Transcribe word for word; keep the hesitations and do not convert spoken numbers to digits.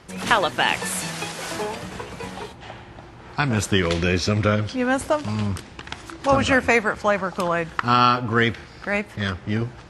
Halifax. I miss the old days sometimes. You miss them? Mm, what sometimes. was your favorite flavor Kool-Aid? Uh, grape. Grape? Yeah, you?